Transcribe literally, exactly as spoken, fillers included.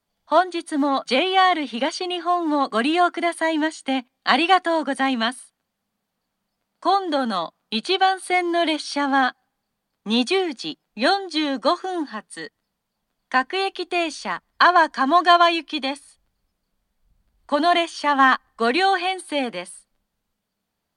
本日も ジェイアール 東日本をご利用くださいましてありがとうございます。今度のいちばん線の列車はにじゅうじよんじゅうごふん発、各駅停車安房鴨川行きです。この列車はご両編成です。